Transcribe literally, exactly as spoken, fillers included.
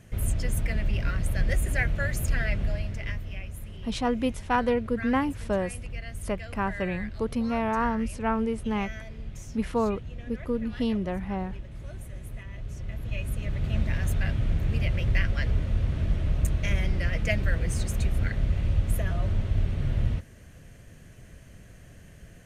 It's just gonna be awesome. This is our first time going to F E I C. I shall bid father good night first, said Catherine, putting her arms round his neck before we could hinder her. F E I C ever came to us, but we didn't make that one. And uh, Denver was just too far. So